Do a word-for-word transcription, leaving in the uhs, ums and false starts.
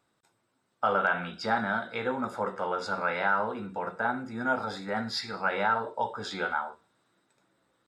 A l'edat mitjana era una fortalesa reial important i una residència reial ocasional.